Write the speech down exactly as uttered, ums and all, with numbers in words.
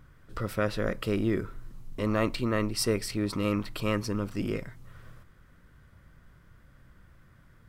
professor at K U. In nineteen ninety-six, he was named Kansan of the Year.